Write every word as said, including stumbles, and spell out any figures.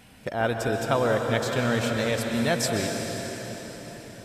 Added to the Telerik Next Generation A S P NetSuite,